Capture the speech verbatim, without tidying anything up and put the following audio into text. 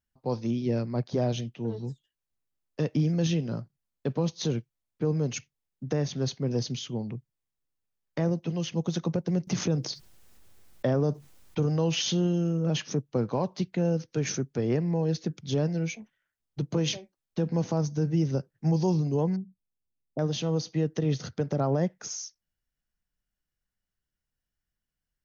para o dia, maquiagem, tudo. Pois. Eh, E imagina, eu posso dizer, pelo menos décimo, décimo primeiro, décimo segundo, ela tornou-se uma coisa completamente diferente. Ela tornou-se, acho que foi para gótica, depois foi para emo, esse tipo de géneros. Depois Ok. teve uma fase da vida, mudou de nome. Ela chamava-se Beatriz, de repente era Alex.